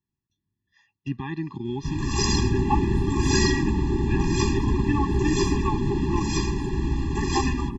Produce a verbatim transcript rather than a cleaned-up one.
Die beiden großen